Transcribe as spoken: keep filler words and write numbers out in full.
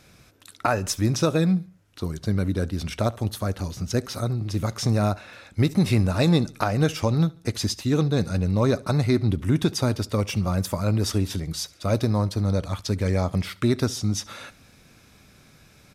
als Winzerin, so jetzt nehmen wir wieder diesen Startpunkt zweitausendsechs an, Sie wachsen ja mitten hinein in eine schon existierende, in eine neue anhebende Blütezeit des deutschen Weins, vor allem des Rieslings, seit den neunzehnhundertachtziger Jahren spätestens.